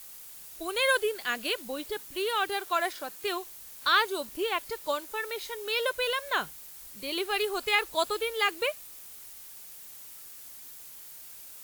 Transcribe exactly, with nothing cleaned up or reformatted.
পনেরো দিন আগে বইটা প্রি অর্ডার করা সত্ত্বেও আজ অবধি একটা কনফার্মেশন মেলও পেলাম না। ডেলিভারি হতে আর কতদিন লাগবে?